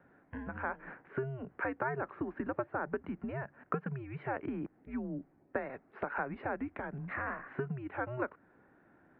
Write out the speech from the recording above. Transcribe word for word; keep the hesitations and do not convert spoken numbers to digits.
นะคะซึ่งภายใต้หลักสูตรศิลปศาสตร์บัณฑิตเนี่ยก็จะมีวิชาเอกอยู่แปดสาขาวิชาด้วยกันซึ่งมีทั้งหลัก